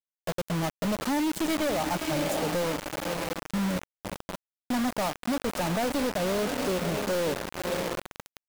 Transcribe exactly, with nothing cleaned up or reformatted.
こともあってもう顔見知りではあったんですけど、うん、まあ、なんか猫ちゃん大丈夫だよっていうのと、